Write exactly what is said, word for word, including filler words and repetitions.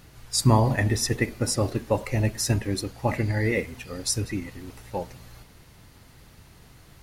Small andesitic basaltic volcanic centers of Quaternary age are associated with the fault.